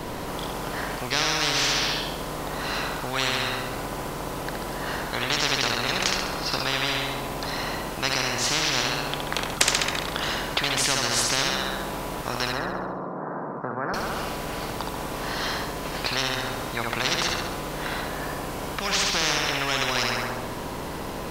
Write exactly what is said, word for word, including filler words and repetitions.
garnish with a little bit of mint, so maybe make an incision to insert the stem of the moon. And voila. Clean your plate. Pour stem in red wine.